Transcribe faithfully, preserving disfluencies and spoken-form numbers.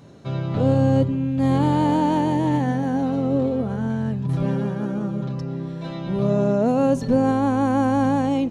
But now I'm found, was blind.